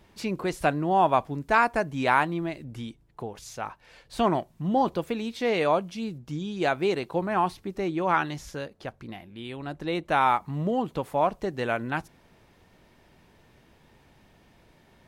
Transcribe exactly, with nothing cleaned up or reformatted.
in questa nuova puntata di Anime di Corsa. Sono molto felice oggi di avere come ospite Johannes Chiappinelli, un atleta molto forte della nazionale.